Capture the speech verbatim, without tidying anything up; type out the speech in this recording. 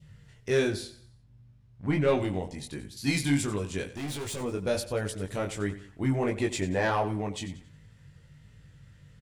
is we know we want these dudes. These dudes are legit. These are some of the best players in the country. We want to get you now. We want you